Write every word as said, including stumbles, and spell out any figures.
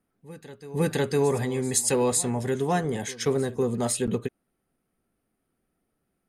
Витрати органів місцевого самоврядування, що виникли внаслідок